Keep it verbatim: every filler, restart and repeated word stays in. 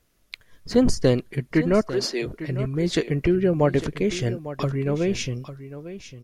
Since then it did not receive any major interior modification or renovation.